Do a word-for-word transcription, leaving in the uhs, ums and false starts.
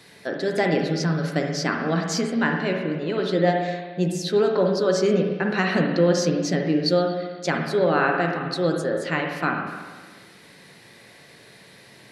呃，就是在脸书上的分享，哇，其实蛮佩服你，因为我觉得你除了工作，其实你安排很多行程，比如说讲座啊、拜访作者、采访。